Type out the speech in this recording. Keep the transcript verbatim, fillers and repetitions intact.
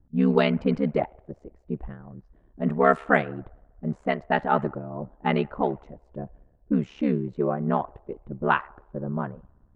You went into debt for sixty pounds, and were afraid, and sent that other girl, Annie Colchester, whose shoes you are not fit to black, for the money.